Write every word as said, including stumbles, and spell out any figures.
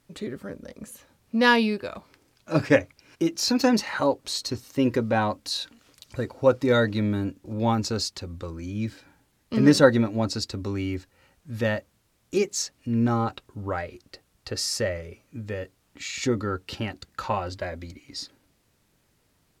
two different things. Now you go. Okay. It sometimes helps to think about like what the argument wants us to believe. And mm-hmm. this argument wants us to believe that it's not right to say that sugar can't cause diabetes.